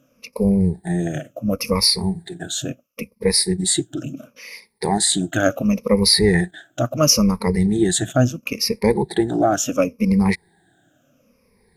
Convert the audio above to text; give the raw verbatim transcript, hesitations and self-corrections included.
com, é, com motivação, entendeu? Você tem que precisar de disciplina. Então, assim, o que eu recomendo pra você é, tá começando na academia, você faz o quê? Você pega o treino lá, você vai pedindo ajuda.